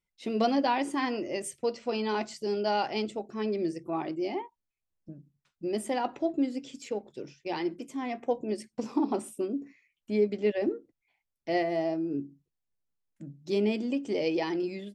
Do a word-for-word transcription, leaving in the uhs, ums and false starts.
Şimdi bana dersen e, Spotify'ını açtığında en çok hangi müzik var diye. Mesela pop müzik hiç yoktur. Yani bir tane pop müzik bulamazsın diyebilirim. Ee, Genellikle yani